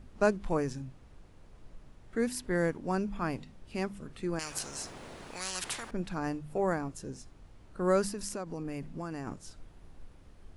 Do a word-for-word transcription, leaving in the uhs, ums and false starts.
Bug poison. Proof spirit, one pint. Camphor, two ounces. Oil of turpentine, four ounces. Corrosive sublimate, one ounce.